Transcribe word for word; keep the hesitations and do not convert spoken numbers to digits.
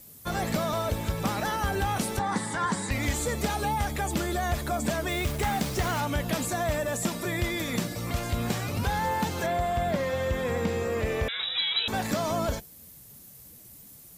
Mejor para los dos así. Si te alejas muy lejos de mí, que ya me cansé de sufrir. Vete. Mejor.